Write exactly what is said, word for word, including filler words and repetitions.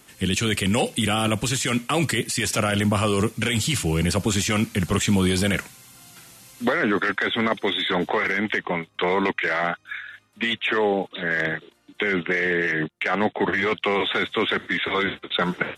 el hecho de que no irá a la posesión, aunque sí estará el embajador Rengifo en esa posición el próximo diez de enero. Bueno, yo creo que es una posición coherente con todo lo que ha dicho eh, desde que han ocurrido todos estos episodios